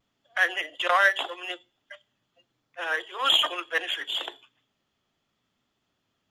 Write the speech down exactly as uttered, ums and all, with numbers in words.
and enjoyed so many uh, useful benefits.